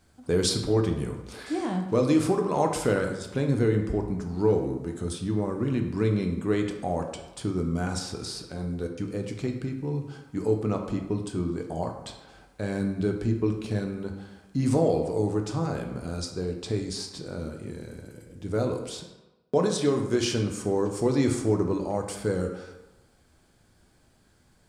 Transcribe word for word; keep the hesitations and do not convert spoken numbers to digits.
They're supporting you. Yeah. Well, the Affordable Art Fair is playing a very important role because you are really bringing great art to the masses, and that you educate people, you open up people to the art, and uh, people can evolve over time as their taste uh, develops. What is your vision for, for the Affordable Art Fair